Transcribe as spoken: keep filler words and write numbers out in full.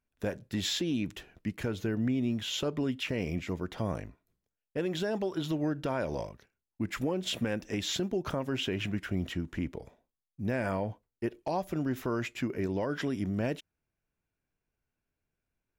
that deceived because their meaning subtly changed over time. An example is the word dialogue, which once meant a simple conversation between two people. Now, it often refers to a largely imagined